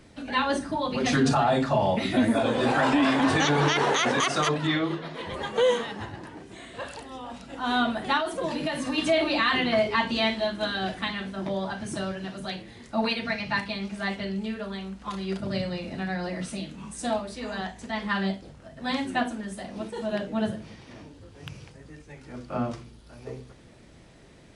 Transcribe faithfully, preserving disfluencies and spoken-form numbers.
That was cool. Because what's your tie like... called? I got a different name too. Is it so cute? Um, that was cool because we did, we added it at the end of the, kind of the whole episode, and it was like a way to bring it back in because I'd been noodling on the ukulele in an earlier scene. So to uh, to then have it, Lance got something to say. What's, what, what is it? I did think of, um, I think